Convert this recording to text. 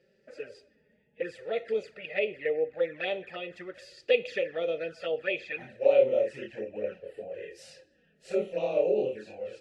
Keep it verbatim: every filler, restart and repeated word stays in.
His reckless behavior will bring mankind to extinction rather than salvation. And why would I take your word before his? So far, all of his orders